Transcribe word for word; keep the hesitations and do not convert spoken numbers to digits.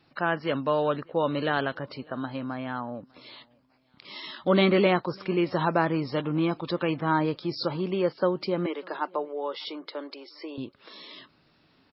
kazi ambao walikuwa wamelala katika mahema yao. Unaendelea kusikiliza habari za dunia kutoka idhaa ya Kiswahili ya Sauti ya Amerika hapa Washington D C.